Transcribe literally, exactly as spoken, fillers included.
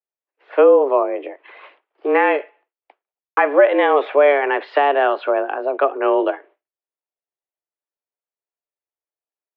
Full Voyager. Now, I've written elsewhere and I've said elsewhere that as I've gotten older,